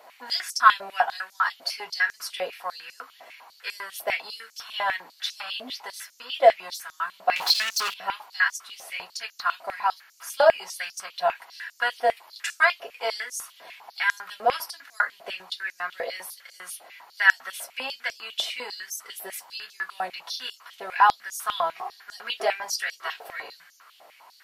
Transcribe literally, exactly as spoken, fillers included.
This time what I want to demonstrate for you is that you can change the speed of your song by changing how fast you say tick-tock or how slow you say tick-tock. But the trick is, and the most important thing to remember is, is that the speed that you choose is the speed you're going to keep throughout the song. Let me demonstrate that for you.